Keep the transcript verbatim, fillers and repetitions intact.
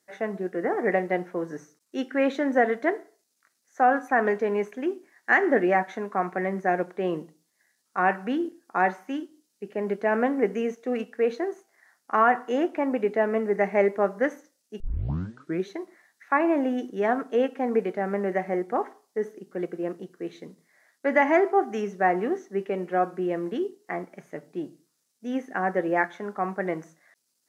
due to the redundant forces. Equations are written, solved simultaneously, and the reaction components are obtained. R B, R C we can determine with these two equations. R A can be determined with the help of this equation. Finally, M A can be determined with the help of this equilibrium equation. With the help of these values, we can draw B M D and S F D. These are the reaction components.